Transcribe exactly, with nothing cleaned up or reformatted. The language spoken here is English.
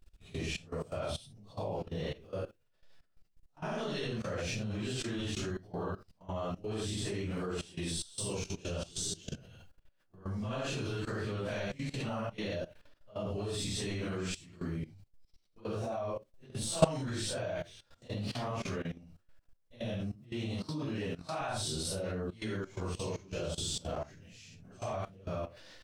vacation real fast and call it a day. But I have the impression, we just released a report on Boise State University's social justice agenda, where much of the curriculum, in fact, you cannot get a Boise State University degree without, in some respect, encountering and being included in classes that are geared for social justice indoctrination. We're talking about